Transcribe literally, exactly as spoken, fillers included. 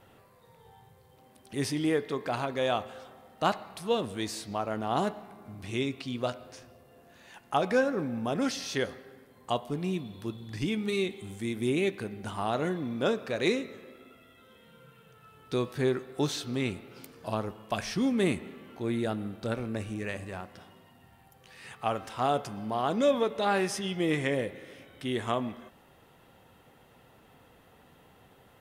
इसलिए तो कहा गया तत्व विस्मरणात् भेकीवत। अगर मनुष्य अपनी बुद्धि में विवेक धारण न करे तो फिर उसमें और पशु में कोई अंतर नहीं रह जाता। अर्थात मानवता इसी में है कि हम